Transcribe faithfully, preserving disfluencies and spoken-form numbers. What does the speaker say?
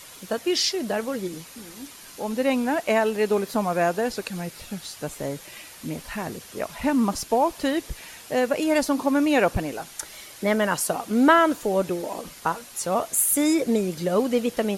Att vi skyddar vår hy. Mm. Om det regnar eller är dåligt sommarväder så kan man ju trösta sig med ett härligt ja, hemmaspa typ. Eh, vad är det som kommer mer då, Pernilla? Nej men alltså, man får då alltså C-Miglow, det är vitamin